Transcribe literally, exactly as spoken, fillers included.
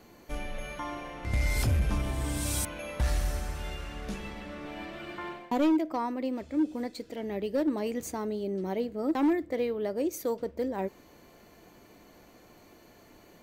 மறைந்த காமெடி மற்றும் குணச்சித்திர நடிகர் மயில்சாமியின் மறைவு தமிழ் திரையுலகை சோகத்தில்